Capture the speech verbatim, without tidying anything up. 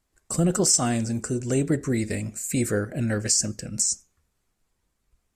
Clinical signs include labored breathing, fever, and nervous symptoms.